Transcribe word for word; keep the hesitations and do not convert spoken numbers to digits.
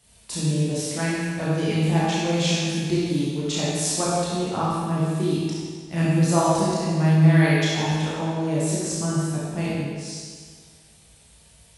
To me the strength of the infatuation for Dickie, which had swept me off my feet and resulted in my marriage after only a six-month acquaintance,